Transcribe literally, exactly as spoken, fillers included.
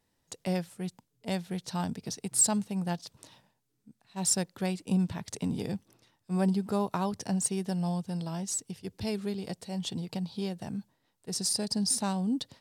every every time, because it's something that has a great impact in you. And when you go out and see the Northern Lights, if you pay really attention, you can hear them. There's a certain sound